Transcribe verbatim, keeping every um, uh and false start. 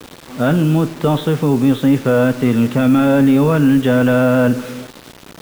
المتصف بصفات الكمال والجلال.